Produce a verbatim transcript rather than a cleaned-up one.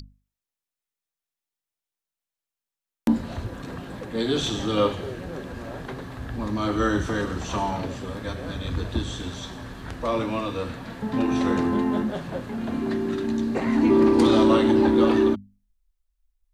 Okay, this is uh, one of my very favorite songs. I got many, but this is probably one of the most favorite. Well, I like it because